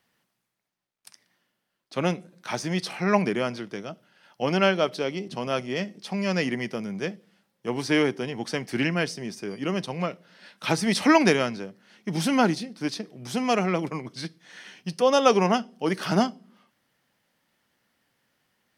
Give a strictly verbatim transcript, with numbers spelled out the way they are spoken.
저는 가슴이 철렁 내려앉을 때가 어느 날 갑자기 전화기에 청년의 이름이 떴는데 여보세요 했더니 목사님 드릴 말씀이 있어요. 이러면 정말 가슴이 철렁 내려앉아요. 이게 무슨 말이지? 도대체 무슨 말을 하려고 그러는 거지? 이 떠날라 그러나? 어디 가나?